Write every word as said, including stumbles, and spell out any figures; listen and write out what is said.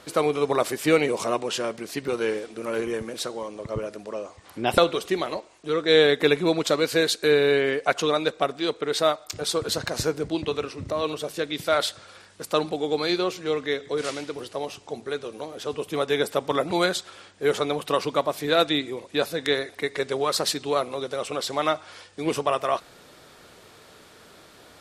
Está muy contento por la afición y ojalá pues sea el principio de, de una alegría inmensa cuando acabe la temporada. Nace autoestima, ¿no? Yo creo que, que el equipo muchas veces eh, ha hecho grandes partidos, pero esa, eso, esa escasez de puntos, de resultados, nos hacía quizás estar un poco comedidos. Yo creo que hoy realmente pues estamos completos, ¿no? Esa autoestima tiene que estar por las nubes. Ellos han demostrado su capacidad y, y, bueno, y hace que, que, que te vuelvas a situar, ¿no? Que tengas una semana incluso para trabajar.